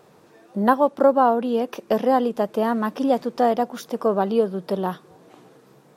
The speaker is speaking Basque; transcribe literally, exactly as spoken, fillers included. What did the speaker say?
Nago proba horiek errealitatea makillatuta erakusteko balio dutela.